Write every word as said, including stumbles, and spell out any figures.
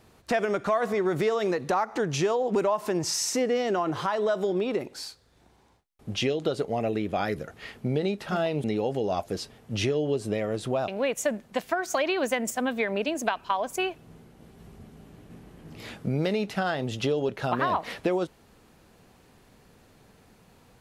Kevin McCarthy revealing that Doctor Jill would often sit in on high-level meetings. Jill doesn't want to leave either. Many times in the Oval Office, Jill was there as well. Wait, so the First Lady was in some of your meetings about policy? Many times Jill would come wow. in. There was